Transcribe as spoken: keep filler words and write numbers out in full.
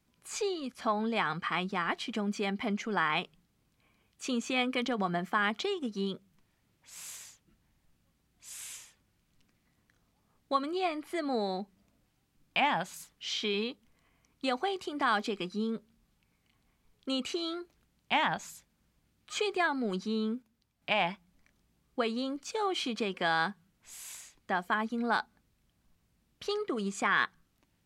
气从两排牙齿中间喷出来，请先跟着我们发这个音 ，s s。我们念字母 s 时，也会听到这个音。你听 s， 去掉母音 e， 尾音就是这个 s 的发音了。拼读一下